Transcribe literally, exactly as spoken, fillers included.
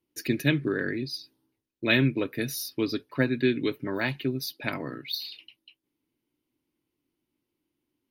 His contemporaries, Iamblichus was credited with miraculous powers.